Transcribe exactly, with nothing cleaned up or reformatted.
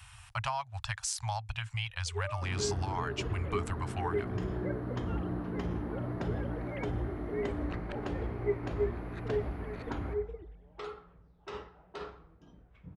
A dog will take a small bit of meat as readily as a large when both are before him.